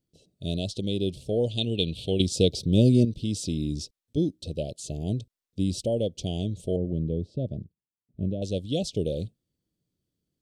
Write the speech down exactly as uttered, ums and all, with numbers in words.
An estimated four hundred forty-six million P Cs boot to that sound, the startup chime for Windows seven. And as of yesterday,